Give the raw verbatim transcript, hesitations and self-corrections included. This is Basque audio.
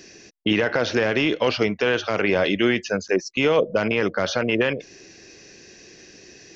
Irakasleari oso interesgarria iruditzen zaizkio Daniel Cassanyren